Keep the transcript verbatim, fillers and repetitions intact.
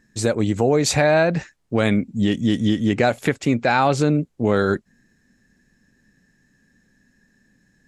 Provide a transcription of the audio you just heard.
Is that what you've always had when you you you got fifteen thousand where